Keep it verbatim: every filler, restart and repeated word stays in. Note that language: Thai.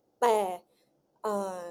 แต่เอ่อ